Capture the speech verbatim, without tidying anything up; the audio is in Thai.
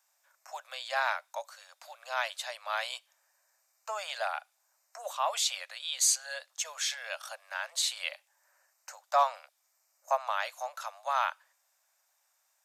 พูดไม่ยากก็คือพูดง่ายใช่ไหม对了不好写的意思就是很难写ถูกต้องความหมายของคำว่า